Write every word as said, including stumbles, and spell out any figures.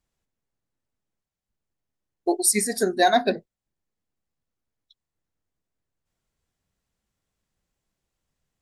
तो उसी से चलते हैं ना फिर।